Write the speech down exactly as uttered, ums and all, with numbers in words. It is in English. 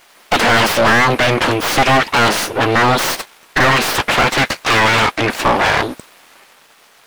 It has long been considered as the most aristocratic era in Fulham.